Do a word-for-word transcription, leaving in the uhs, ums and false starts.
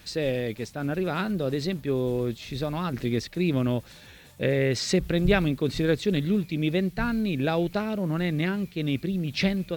che stanno arrivando. Ad esempio ci sono altri che scrivono eh, se prendiamo in considerazione gli ultimi vent'anni, Lautaro non è neanche nei primi cento